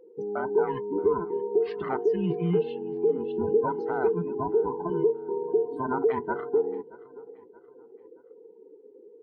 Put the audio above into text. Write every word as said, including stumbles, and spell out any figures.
strategisch nicht übertragen auf Grund, sondern einfach